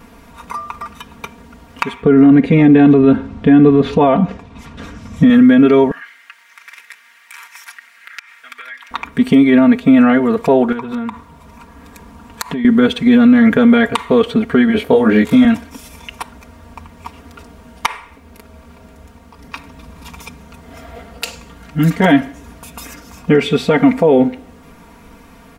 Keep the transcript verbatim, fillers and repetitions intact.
Just put it on the can down to the down to the slot and bend it over. If you can't get on the can right where the fold is, then do your best to get on there and come back as close to the previous fold as you can. Okay, there's the second fold.